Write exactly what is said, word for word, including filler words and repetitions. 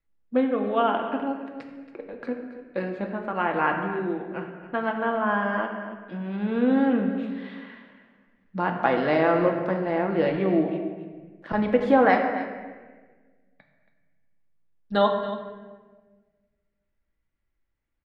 ไม่รู้อะก็ถ้าก็เออก็น่าจะหลายล้านอยู่อะน่ารักน่ารักอืมบ้านไปแล้วรถไปแล้วเหลืออยู่คราวนี้ไปเที่ยวแหละเนาะ